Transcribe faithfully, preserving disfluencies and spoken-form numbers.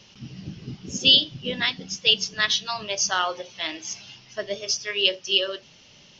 See United States National Missile Defense for the history of D O D.